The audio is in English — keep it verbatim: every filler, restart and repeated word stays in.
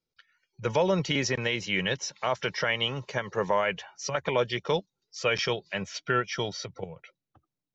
The volunteers in these units, after training, can provide psychological, social and spiritual support.